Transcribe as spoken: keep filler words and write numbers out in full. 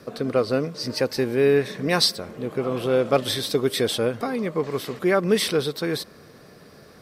A tym razem z inicjatywy miasta. Nie ukrywam, że bardzo się z tego cieszę. Fajnie po prostu. Ja myślę, że to jest